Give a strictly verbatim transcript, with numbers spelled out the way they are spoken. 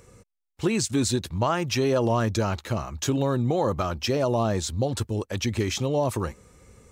Please visit my J L I dot com to learn more about J L I's multiple educational offerings.